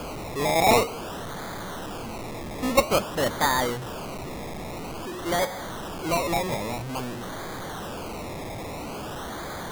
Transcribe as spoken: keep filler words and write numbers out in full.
แล้วที่จะเกิดเกิดตายและแล้วแล้วไหนอ่ะมัน